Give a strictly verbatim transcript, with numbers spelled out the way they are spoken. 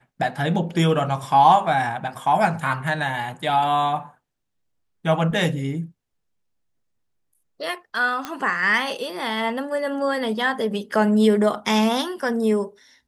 Bạn thấy mục tiêu đó nó khó và bạn khó hoàn thành hay là do do vấn đề gì? Chắc ờ, không phải, ý là năm mươi năm mươi là do tại vì còn nhiều đồ án, còn nhiều